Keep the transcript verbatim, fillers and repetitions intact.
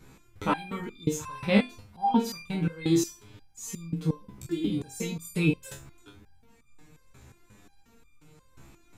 primary is ahead, all secondaries seem to be in the same state.